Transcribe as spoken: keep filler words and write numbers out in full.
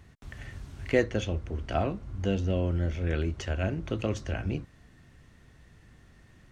Aquest és el portal des d'on es realitzaran tots els tràmits.